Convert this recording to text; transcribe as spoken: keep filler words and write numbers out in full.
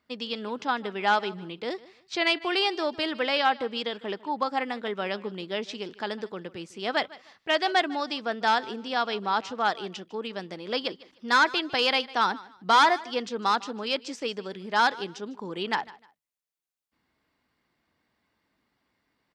நிதியின் நூற்றாண்டு விழாவை முன்னிட்டு சென்னை புளியந்தோப்பில் விளையாட்டு வீரர்களுக்கு உபகரணங்கள் வழங்கும் நிகழ்ச்சியில் கலந்து கொண்டு பேசிய அவர், பிரதமர் மோடி வந்தால் இந்தியாவை மாற்றுவார் என்று கூறி வந்த நிலையில் நாட்டின் பெயரைத்தான் பாரத் என்று மாற்ற முயற்சி செய்து வருகிறார் என்றும் கூறினார்.